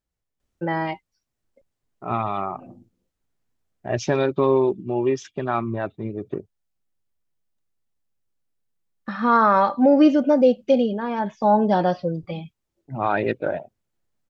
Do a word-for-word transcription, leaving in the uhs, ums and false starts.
बनाया हाँ, ऐसे मेरे को मूवीज के नाम याद नहीं रहते। है। हाँ, मूवीज उतना देखते नहीं ना यार, सॉन्ग ज्यादा सुनते हैं। हाँ ये तो है।